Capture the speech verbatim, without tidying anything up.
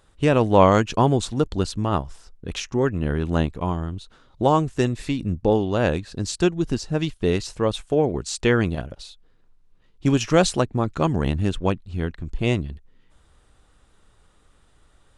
He had a large, almost lipless mouth, extraordinary lank arms, long thin feet and bow legs, and stood with his heavy face thrust forward, staring at us. He was dressed like Montgomery and his white-haired companion.